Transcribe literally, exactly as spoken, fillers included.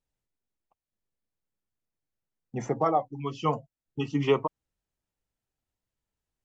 Ne fais pas la promotion. Ne suggère pas.